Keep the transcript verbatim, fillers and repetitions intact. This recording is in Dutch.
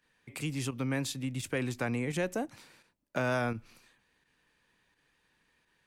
kritisch op de mensen die die spelers daar neerzetten. Uh,